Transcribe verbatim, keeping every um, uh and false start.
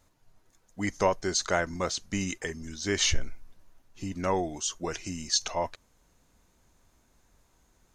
We thought this guy must be a musician. He knows what he's talking.